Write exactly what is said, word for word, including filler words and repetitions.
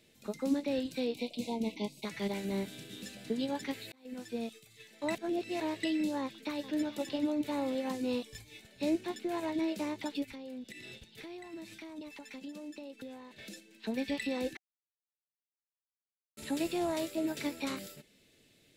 ここまでいい成績がなかったからな。次は勝ちたいので。オーポネティアーティには悪タイプのポケモンが多いわね。先発はワナイダーとジュカイン。控えはマスカーニャとカビゴンでいくわ。それじゃ試合か。それじゃお相手の方。